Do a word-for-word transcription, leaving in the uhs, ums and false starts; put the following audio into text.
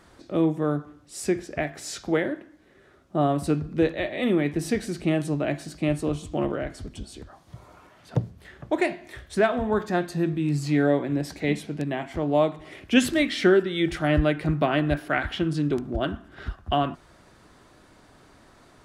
over six x squared. Um, so the anyway, the six is canceled, the x is canceled, it's just one over x, which is zero. So, okay, so that one worked out to be zero in this case with the natural log. Just make sure that you try and like combine the fractions into one. Um,